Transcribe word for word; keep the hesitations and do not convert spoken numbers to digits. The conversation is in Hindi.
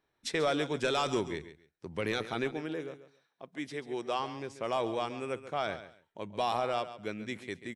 पीछे वाले को जला दोगे तो बढ़िया खाने को मिलेगा। अब पीछे गोदाम में सड़ा हुआ अन्न रखा है और बाहर आप गंदी खेती